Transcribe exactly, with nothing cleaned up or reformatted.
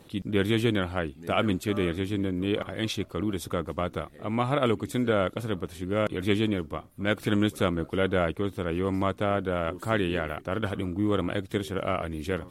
da yarjejeniyar hai ta amince da yarjejeniyar ne a 'yan shekaru da suka gabata, amma har a lokacin da kasar bata shiga yarjejeniyar ba, ma'aikatar minista mai kula da kyautata rayuwar mata da kare yara tare da haɗin gwiwar ma'aikatar shari'a a Nijar